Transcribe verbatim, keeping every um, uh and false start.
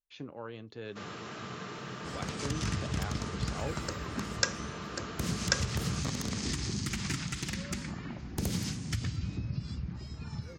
oriented questions to ask yourself.